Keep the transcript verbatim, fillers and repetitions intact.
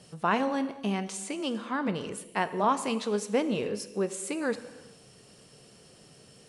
violin and singing harmonies at Los Angeles venues with singers